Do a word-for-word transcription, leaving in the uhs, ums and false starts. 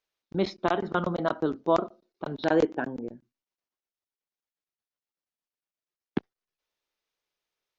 Més tard es va anomenar pel port Tanzà de Tànger.